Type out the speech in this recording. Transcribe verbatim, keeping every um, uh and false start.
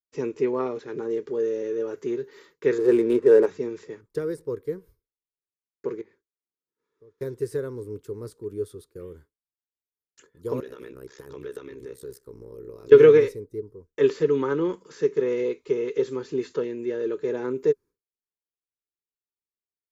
antigua, o sea, nadie puede debatir que es el inicio de la ciencia. ¿Sabes por qué? ¿Por qué? Porque antes éramos mucho más curiosos que ahora. Yo completamente, no hay tan completamente. Eso es como lo Yo creo que en tiempo. El ser humano se cree que es más listo hoy en día de lo que era antes.